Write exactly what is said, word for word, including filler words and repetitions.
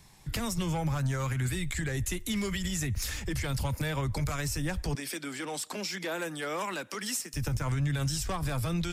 quinze novembre à Niort et le véhicule a été immobilisé. Et puis un trentenaire comparaissait hier pour des faits de violence conjugale à Niort. La police était intervenue lundi soir vers vingt-deux heures.